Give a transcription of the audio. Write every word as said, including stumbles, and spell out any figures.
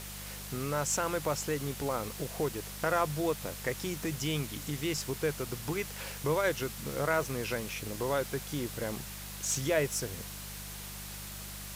На самый последний план уходит работа, какие-то деньги и весь вот этот быт. Бывают же разные женщины, бывают такие прям с яйцами.